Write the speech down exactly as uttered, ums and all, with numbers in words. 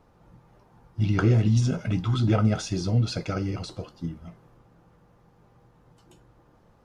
Il y réalise les douze dernières saisons de sa carrière sportive.